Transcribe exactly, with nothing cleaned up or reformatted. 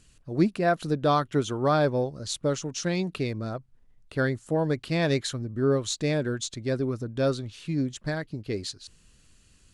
A week after the doctor's arrival, a special train came up, carrying four mechanics from the Bureau of Standards together with a dozen huge packing cases.